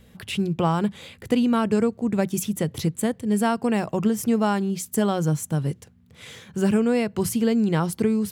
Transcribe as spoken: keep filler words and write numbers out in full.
Akční plán, který má do roku dva tisíce třicet nezákonné odlesňování zcela zastavit. Zahrnuje posílení nástrojů